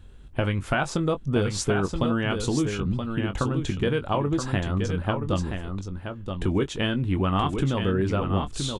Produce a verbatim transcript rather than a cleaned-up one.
Having fastened up this, their plenary absolution, he determined to get it out of his hands and have done with it, to which end he went off to Melbury's at once.